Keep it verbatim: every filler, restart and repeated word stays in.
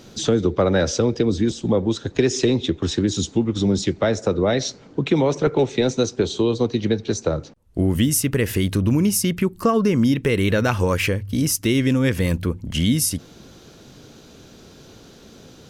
do Paranação, temos visto uma busca crescente por serviços públicos municipais e estaduais, o que mostra a confiança das pessoas no atendimento prestado. O vice-prefeito do município, Claudemir Pereira da Rocha, que esteve no evento, disse